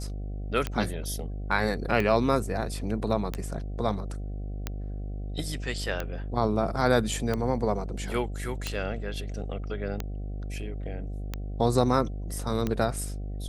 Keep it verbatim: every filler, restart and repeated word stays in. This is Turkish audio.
dört mü Hadi. diyorsun? Aynen öyle olmaz ya. Şimdi bulamadıysak bulamadık. İyi peki abi. Vallahi hala düşünüyorum ama bulamadım şu an. Yok yok ya, gerçekten akla gelen bir şey yok yani. O zaman sana biraz